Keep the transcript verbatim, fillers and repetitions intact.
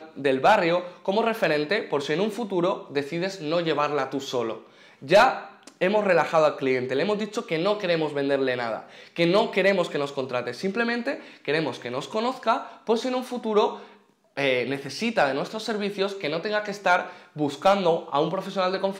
del barrio como referente por si en un futuro decides no llevarla tú solo. Ya hemos relajado al cliente, le hemos dicho que no queremos venderle nada, que no queremos que nos contrate, simplemente queremos que nos conozca por si en un futuro eh, necesita de nuestros servicios, que no tenga que estar buscando a un profesional de confianza